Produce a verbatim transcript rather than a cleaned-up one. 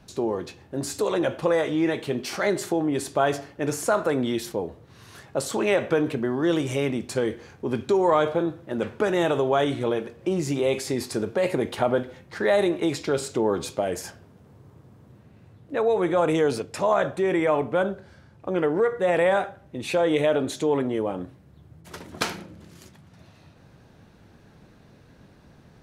Storage. Installing a pull-out unit can transform your space into something useful. A swing-out bin can be really handy too. With the door open and the bin out of the way, you'll have easy access to the back of the cupboard, creating extra storage space. Now what we got here is a tired, dirty old bin. I'm going to rip that out and show you how to install a new one.